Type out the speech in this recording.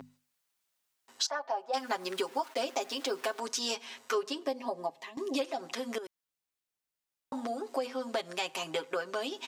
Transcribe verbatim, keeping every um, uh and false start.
Sau thời gian làm nhiệm vụ quốc tế tại chiến trường Campuchia, cựu chiến binh Hùng Ngọc Thắng với lòng thương người mong muốn quê hương mình ngày càng được đổi mới,